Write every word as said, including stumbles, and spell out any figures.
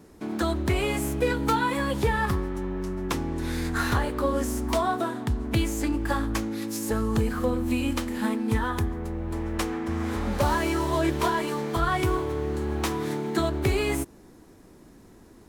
Тобі співаю я, хай колискова пісенька все лихо відганя. Баю, ой, баю, баю, тобі